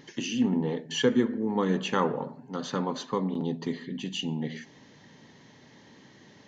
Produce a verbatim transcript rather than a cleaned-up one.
Zimny przebiegł moje ciało na samo wspomnienie tych dziecinnych chwil.